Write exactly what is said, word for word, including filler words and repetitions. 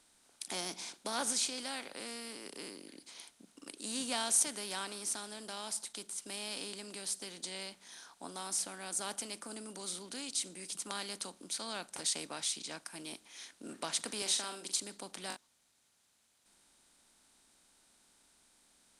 Ee, bazı şeyler e, e, iyi gelse de, yani insanların daha az tüketmeye eğilim göstereceği, ondan sonra zaten ekonomi bozulduğu için büyük ihtimalle toplumsal olarak da şey başlayacak, hani başka bir yaşam biçimi popüler